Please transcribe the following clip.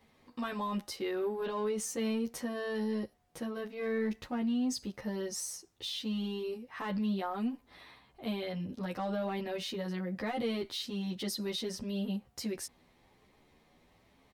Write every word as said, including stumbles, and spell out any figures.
My mom too would always say to to live your twenties because she had me young, and like although I know she doesn't regret it, she just wishes me to ex-